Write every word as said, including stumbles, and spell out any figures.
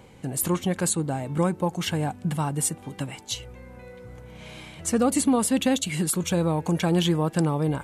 Stručnjaka su da je broj pokušaja dvadeset puta veći. Svedoci smo sve češćih slučajeva okončanja života na ovaj način.